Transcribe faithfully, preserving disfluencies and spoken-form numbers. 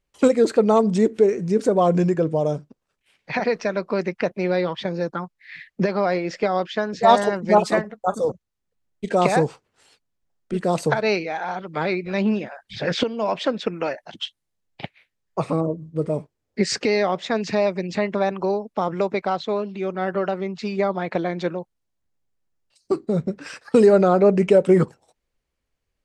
लेकिन उसका नाम जीप पे जीप से बाहर नहीं निकल पा रहा। अरे चलो कोई दिक्कत नहीं भाई, ऑप्शन देता हूँ। देखो भाई इसके ऑप्शंस पिकासो, हैं पिकासो, विंसेंट। पिकासो, क्या? Picasso, Picasso. अरे यार भाई नहीं यार, सुन लो ऑप्शन सुन लो यार। हाँ, बताओ। इसके ऑप्शंस है विंसेंट वैन गो, Pablo Picasso, Leonardo da Vinci या माइकल एंजेलो। Leonardo DiCaprio.